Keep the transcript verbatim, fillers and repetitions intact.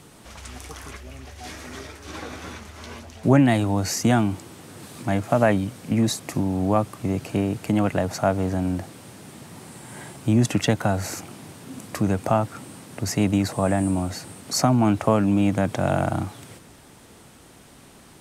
When I was young, my father used to work with the Kenya Wildlife Service, and he used to take us to the park to see these wild animals. Someone told me that uh,